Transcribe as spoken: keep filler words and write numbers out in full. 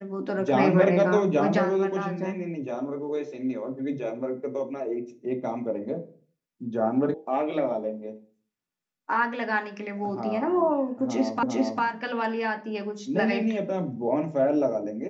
वो तो रखना ही जानवर का पड़ेगा, तो वो जानवर का तो जानवर कुछ ना आ नहीं, जाए। नहीं नहीं जानवर को कोई सीन नहीं होगा, क्योंकि जानवर का तो अपना एक एक काम करेंगे, जानवर आग लगा लेंगे। आग लगाने के लिए वो होती है ना, वो हाँ कुछ हाँ स्पा, कुछ हाँ। स्पार्कल वाली आती है, कुछ नहीं नहीं लाइट। नहीं, अपना बॉन फायर लगा लेंगे,